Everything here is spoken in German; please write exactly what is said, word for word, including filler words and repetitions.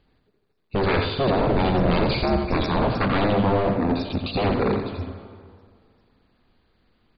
Hierarchien bilden Menschen, das Raumverweigerung und die Tierwelt.